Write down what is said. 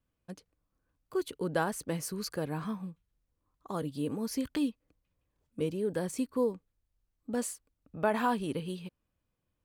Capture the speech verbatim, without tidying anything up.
آج کچھ اداس محسوس کر رہا ہوں اور یہ موسیقی میری اداسی کو بس بڑھا ہی رہی ہے۔